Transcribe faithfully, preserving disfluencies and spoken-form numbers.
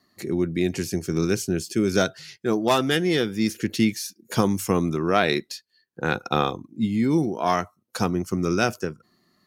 it would be interesting for the listeners too, is that, you know, while many of these critiques come from the right, uh, um, you are coming from the left. Of,